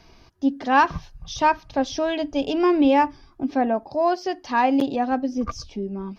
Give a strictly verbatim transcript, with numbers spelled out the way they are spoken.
Die Grafschaft verschuldete immer mehr und verlor große Teile ihrer Besitztümer.